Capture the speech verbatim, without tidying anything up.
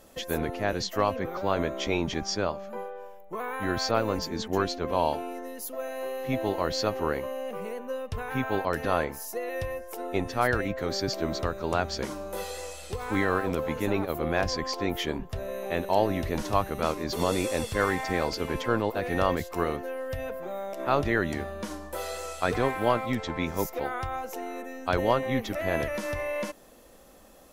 than the catastrophic climate change itself. Your silence is worst of all. People are suffering. People are dying. Entire ecosystems are collapsing. We are in the beginning of a mass extinction, and all you can talk about is money and fairy tales of eternal economic growth. How dare you? I don't want you to be hopeful. I want you to panic.